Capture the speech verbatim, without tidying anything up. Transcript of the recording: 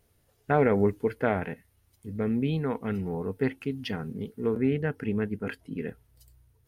Laura vuol portare il bambino a Nuoro perché Gianni lo veda prima di partire.